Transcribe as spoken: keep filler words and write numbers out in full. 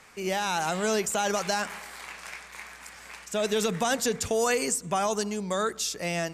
Yeah, I'm really excited about that. So there's a bunch of toys by all the new merch, and